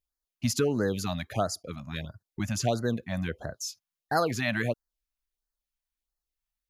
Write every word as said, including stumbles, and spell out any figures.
He still lives on the cusp of Atlanta with his husband and their pets. Alexandria